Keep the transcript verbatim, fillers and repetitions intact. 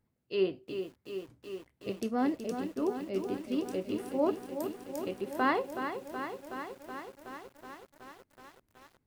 eight, eight, eight, eight, eighty-one, eighty-two, eighty-three, eighty-four, eighty-five,